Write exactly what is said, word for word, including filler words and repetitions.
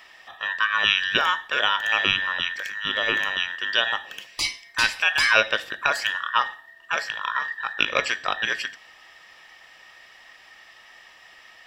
Asla, asla, asla,